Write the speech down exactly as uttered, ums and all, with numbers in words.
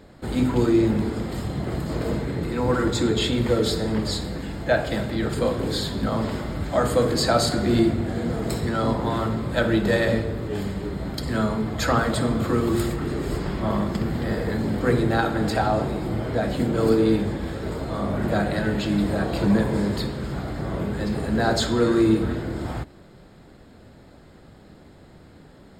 Equally, in, in order to achieve those things, that can't be your focus. You know, our focus has to be, you know, on every day, you know, trying to improve um, and bringing that mentality, that humility, um, that energy, that commitment, um, and, and that's really